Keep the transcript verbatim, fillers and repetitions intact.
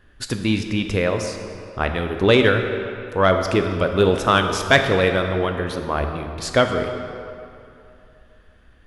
Most of these details I noted later, for I was given but little time to speculate on the wonders of my new discovery.